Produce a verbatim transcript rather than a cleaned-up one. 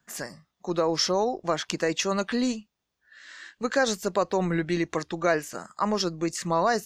Куда ушел ваш китайчонок Ли? Вы, кажется, потом любили португальца, а может быть, с малайцем.